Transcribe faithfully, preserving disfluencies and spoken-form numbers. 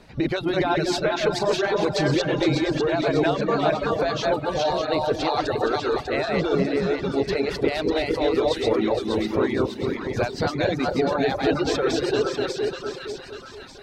Because we've got a special program which is going to be a number of professional quality photographers, and it will take family photos for you for free. Does that sound good? Before and after the services.